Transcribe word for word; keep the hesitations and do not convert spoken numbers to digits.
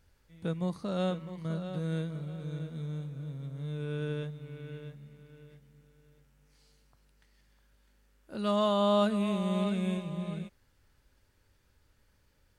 بمحمد الهی